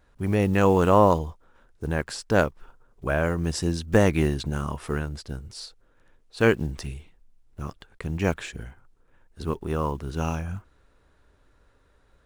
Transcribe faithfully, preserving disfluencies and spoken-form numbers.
We may know at all the next step, where Missus Begg is now, for instance. Certainty, not conjecture, is what we all desire.